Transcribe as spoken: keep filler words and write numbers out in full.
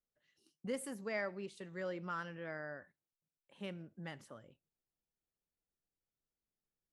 This is where we should really monitor him mentally.